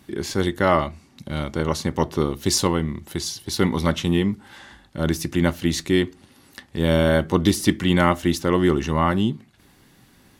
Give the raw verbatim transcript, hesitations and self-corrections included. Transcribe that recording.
se říká, to je vlastně pod FISovým, FIS, FISovým označením, disciplína freesky je poddisciplína freestyleového lyžování.